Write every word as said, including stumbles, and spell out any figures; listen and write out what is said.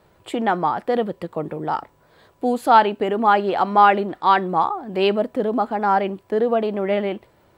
சின்னம்மா தெரிவித்துக் கொண்டுள்ளார். பூசாரி பெருமாயி அம்மாளின் ஆன்மா தேவர் திருமகனாரின் திருவடி நிழலில்